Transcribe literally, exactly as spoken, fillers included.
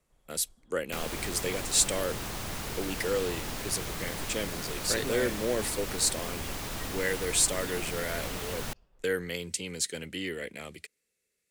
us right now because they got to start a week early because they're preparing for Champions League. So right, they're right. more focused on where their starters are at and what their main team is going to be right now because